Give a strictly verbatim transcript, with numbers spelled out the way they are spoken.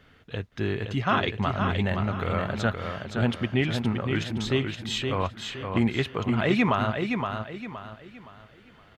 at, øh, at de har ikke meget med hinanden at gøre. Altså, altså Johan Schmidt Nielsen og Østen Sekic og Lene Espersen har ikke meget, ikke meget, ikke meget, ikke meget.